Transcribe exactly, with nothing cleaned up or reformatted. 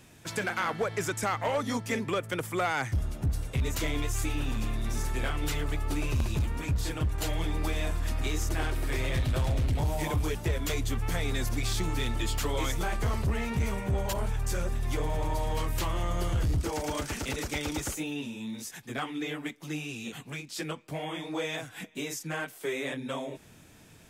In the eye, what is a tie? All you can, blood finna fly. In this game it seems that I'm lyrically reaching a point where it's not fair no more. Hit 'em with that major pain as we shoot and destroy. It's like I'm bringing war to your front door. In this game it seems that I'm lyrically reaching a point where it's not fair no more.